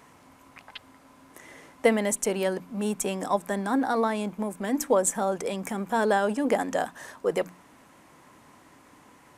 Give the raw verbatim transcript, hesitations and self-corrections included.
The ministerial meeting of the Non-Aligned Movement was held in Kampala, Uganda, with the